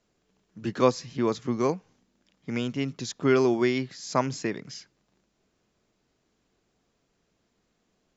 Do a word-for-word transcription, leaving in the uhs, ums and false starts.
because he was frugal he maintained to squirrel away some savings